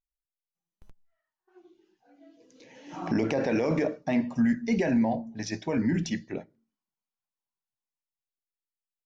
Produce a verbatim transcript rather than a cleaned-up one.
Le catalogue inclut également les étoiles multiples.